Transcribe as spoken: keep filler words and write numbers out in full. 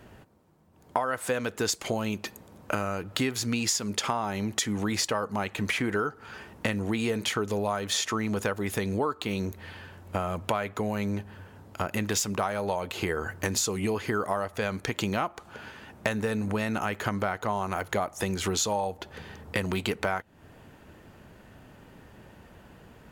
R F M at this point uh, gives me some time to restart my computer and re-enter the live stream with everything working uh, by going uh, into some dialogue here. And so you'll hear R F M picking up, and then when I come back on, I've got things resolved and we get back.